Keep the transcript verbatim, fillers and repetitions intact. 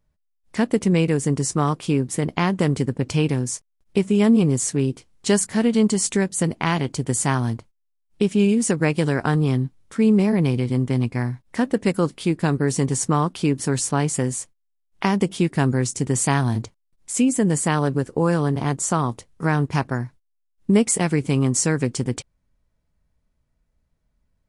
Cut the tomatoes into small cubes and add them to the potatoes. If the onion is sweet, just cut it into strips and add it to the salad. If you use a regular onion, pre-marinate it in vinegar. Cut the pickled cucumbers into small cubes or slices. Add the cucumbers to the salad. Season the salad with oil and add salt, ground pepper. Mix everything and serve it to the table.